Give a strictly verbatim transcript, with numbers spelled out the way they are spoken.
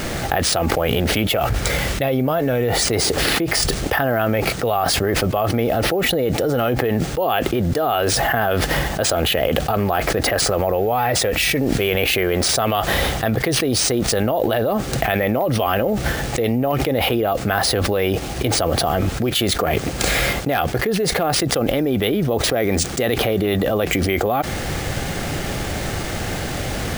at some point in future. Now you might notice this fixed panoramic glass roof above me. Unfortunately it doesn't open, but it does have a sunshade, unlike the Tesla Model Y, so it shouldn't be an issue in summer. And because these seats are not leather and they're not vinyl, they're not going to heat up massively in summertime, which is great. Now, because this car sits on M E B, Volkswagen's dedicated electric vehicle app,